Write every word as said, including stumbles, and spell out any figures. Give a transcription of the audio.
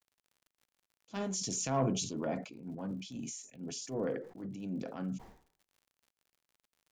Plans to salvage the wreck in one piece and restore it were deemed unfeasible.